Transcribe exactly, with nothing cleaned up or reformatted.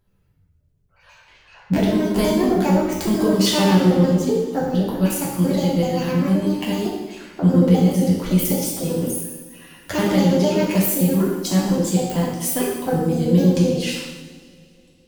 Nk'omu kishushani omurungi nigukubaasa kumureeberera hamwe n'enka ye omumbene zirikuhiisa ekitinisa kandi ari omu kasiimo ky'aho nikyetagisa omu mirimo endiijo.